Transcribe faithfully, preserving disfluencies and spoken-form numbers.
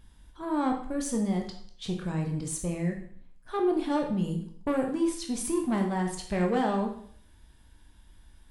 "Ah, Percinet," she cried in despair, "come and help me, or at least receive my last farewell."